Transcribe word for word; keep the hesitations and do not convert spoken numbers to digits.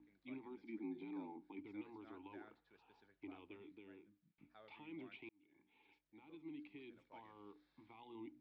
universities in general, like their numbers are lower. You know, their their times are changing. Not as many kids are valuing